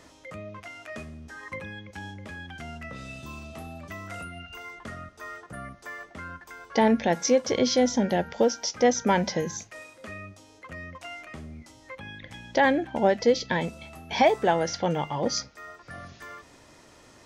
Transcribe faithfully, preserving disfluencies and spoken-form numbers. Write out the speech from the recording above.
Dann platzierte ich es an der Brust des Mantels. Dann rollte ich ein hellblaues Fondant aus